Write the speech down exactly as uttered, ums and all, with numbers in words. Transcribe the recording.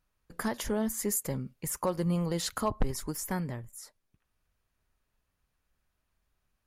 The cultural system is called in English copies with standards.